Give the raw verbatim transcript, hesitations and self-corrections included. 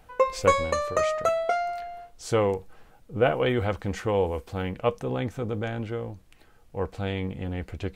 second and first string. So that way you have control of playing up the length of the banjo or playing in a particular